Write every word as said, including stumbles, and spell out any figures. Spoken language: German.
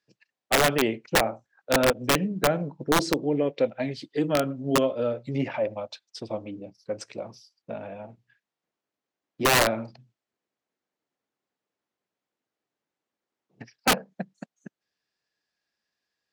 Aber ne, klar. Äh, wenn, dann großer Urlaub, dann eigentlich immer nur, äh, in die Heimat zur Familie, ganz klar. Daher ja.